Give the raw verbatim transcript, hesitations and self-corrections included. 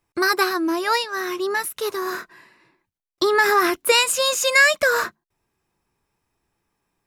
まだ迷いはありますけど、今は前進しないと。